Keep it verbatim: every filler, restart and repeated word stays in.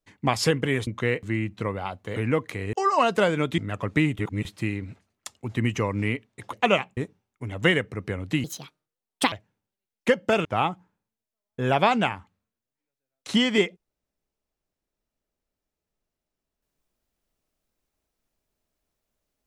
ma sempre che vi trovate. Quello che un'altra notizia mi ha colpito in questi ultimi giorni. Allora, è una vera e propria notizia. Cioè, che per l'Havana chiede